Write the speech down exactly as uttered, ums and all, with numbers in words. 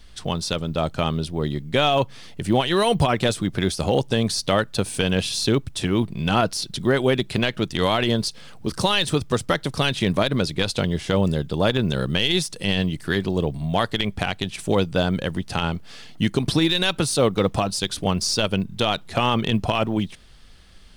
six one seven dot com is where you go. If you want your own podcast, we produce the whole thing, start to finish, soup to nuts. It's a great way to connect with your audience, with clients, with prospective clients. You invite them as a guest on your show, and they're delighted and they're amazed, and you create a little marketing package for them every time you complete an episode. Go to pod six one seven dot com. In Pod, we